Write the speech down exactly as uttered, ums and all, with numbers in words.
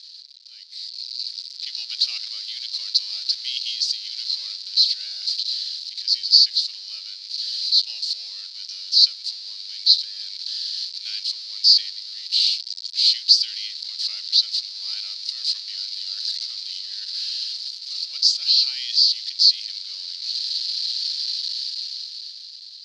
like, people have been talking about unicorns a lot. To me, he's the unicorn of this draft because he's a six foot eleven small forward with a seven foot one wingspan, nine foot one standing reach, shoots thirty-eight point five percent from the line on or from beyond the arc on the year. What's the highest you can see him going?